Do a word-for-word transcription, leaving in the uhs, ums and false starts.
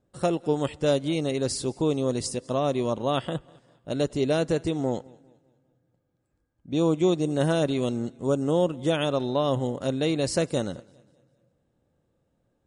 خلق محتاجين إلى السكون والاستقرار والراحة التي لا تتم بوجود النهار والنور، جعل الله الليل سكنا